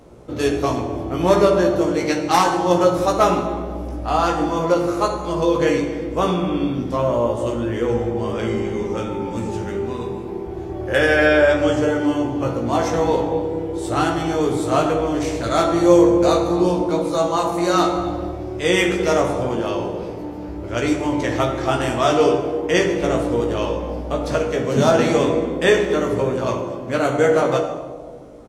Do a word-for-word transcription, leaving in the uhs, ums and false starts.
देता हूँ, मोहलत देता हूँ, लेकिन आज मोहलत खत्म, आज मोहलत खत्म हो गई। वम्ताज़ुल यौम अय्युहल मुजरिमून, ए मुजरिमों, बदमाशों, ज़ानियों, ज़ालिमों, शराबियों, डाकुओं, कब्जा माफिया, एक तरफ हो जाओ। गरीबों के हक खाने वालों, एक तरफ हो जाओ। पत्थर के पुजारियों, एक तरफ हो जाओ। मेरा बेटा